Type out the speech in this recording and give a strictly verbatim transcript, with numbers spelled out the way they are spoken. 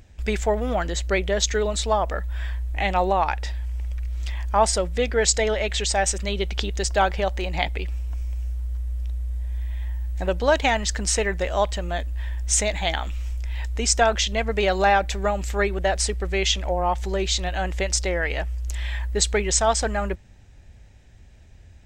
Be forewarned, this breed does drool and slobber, and a lot. Also, vigorous daily exercise is needed to keep this dog healthy and happy. Now, the Bloodhound is considered the ultimate scent hound. These dogs should never be allowed to roam free without supervision or off leash in an unfenced area. This breed is also known to